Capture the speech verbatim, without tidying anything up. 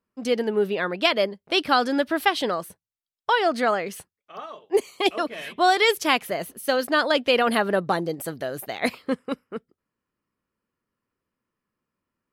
did in the movie Armageddon, they called in the professionals. Oil drillers. Oh, okay. Well, it is Texas, so it's not like they don't have an abundance of those there.